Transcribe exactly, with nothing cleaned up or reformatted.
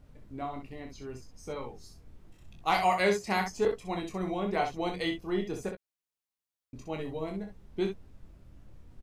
non-cancerous cells. I R S Tax Tip twenty twenty-one dash one eighty-three to twenty-one.